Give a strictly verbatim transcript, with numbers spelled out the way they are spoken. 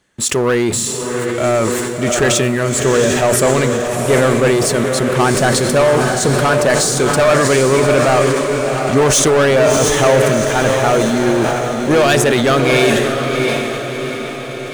story of nutrition and your own story of health. So I want to give everybody some, some context. So tell some context. So tell everybody a little bit about your story of health and kind of how you realized at a young age